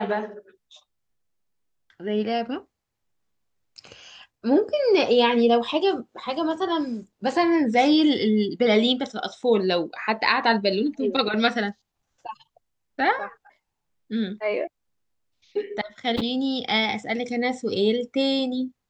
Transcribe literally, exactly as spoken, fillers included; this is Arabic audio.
لعبة. زي لعبة. ممكن. يعني لو حاجة حاجة مثلا مثلا زي ال- البلالين بتاعت الأطفال، لو حد قاعد على البالون ايوه، بتنفجر مثلا. صح؟ صح. امم ايوه. طب خليني آه، أسألك أنا سؤال تاني.